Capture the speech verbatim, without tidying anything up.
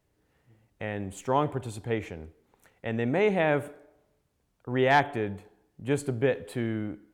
and strong participation. And they may have reacted just a bit to